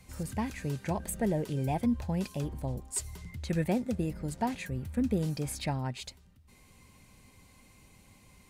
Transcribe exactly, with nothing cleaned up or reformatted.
vehicle's battery drops below eleven point eight volts to prevent the vehicle's battery from being discharged.